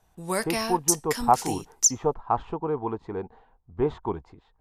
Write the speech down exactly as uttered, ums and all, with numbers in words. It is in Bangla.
শেষ পর্যন্ত ঠাকুর ঈষৎ হাস্য করে বলেছিলেন, বেশ করেছিস।